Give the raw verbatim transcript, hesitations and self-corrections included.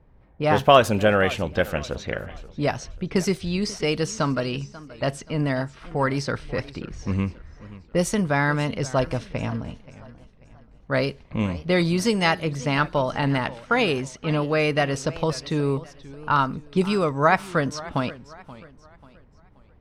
Yeah. There's probably some generational differences here. Yes, because if you say to somebody that's in their forties or fifties, mm-hmm. this environment is like a family, right? Mm. They're using that example and that phrase in a way that is supposed to um, give you a reference point.